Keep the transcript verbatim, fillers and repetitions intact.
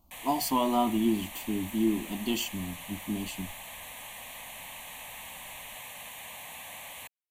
Also allow the user to view additional information.